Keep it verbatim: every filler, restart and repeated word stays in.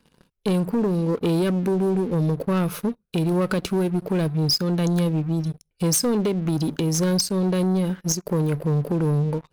Enkulungo eya bbululu omukwafu eri wakati w'ebikula by'ensonda nnya bibiri. Ensonda ebbiri eza nsonda nnya zikonye ku nkulungo.